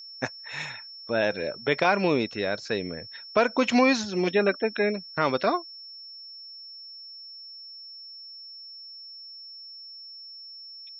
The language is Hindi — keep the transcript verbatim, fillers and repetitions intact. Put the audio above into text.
पर बेकार मूवी थी यार सही में। पर कुछ मूवीज मुझे लगता है कि, हाँ बताओ।